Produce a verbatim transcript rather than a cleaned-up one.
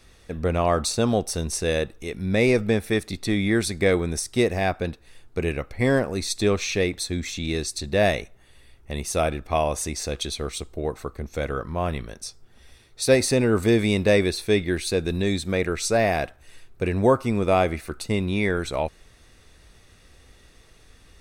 Bernard Similton said, "It may have been fifty-two years ago when the skit happened, but it apparently still shapes who she is today." And he cited policies such as her support for Confederate monuments. State Senator Vivian Davis Figures said the news made her sad, but in working with Ivy for ten years, all